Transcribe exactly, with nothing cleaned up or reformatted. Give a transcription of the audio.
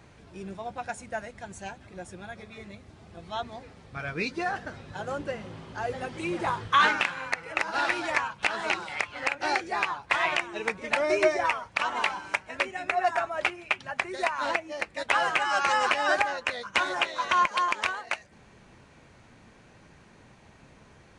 Y nos vamos para casita a descansar, que la semana que viene nos vamos. ¿Maravilla? ¿A dónde? ¡A Islandilla! ¡Ay! ¡Qué maravilla! ¡Ay! ¡Qué maravilla! ¡Ay! ¡El veintinueve! ¡Ay! ¡El veintinueve estamos allí! ¡Islandilla! ¡Ay! ¡Qué tal!